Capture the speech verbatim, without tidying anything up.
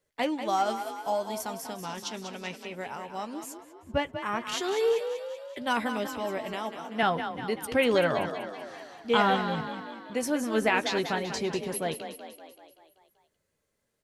I love all these songs so much and one of my favorite albums, but actually not her most well-written album. No, no, it's pretty it's literal. literal. Yeah. Um, this was was actually funny too because like